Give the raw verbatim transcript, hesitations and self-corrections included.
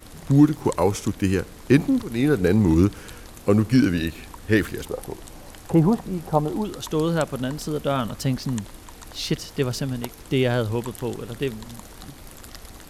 burde kunne afslutte det her, enten på den ene eller den anden måde, og nu gider vi ikke have flere spørgsmål. Kan I huske, at I er kommet ud og stået her på den anden side af døren og tænkt sådan, shit, det var simpelthen ikke det, jeg havde håbet på, eller det,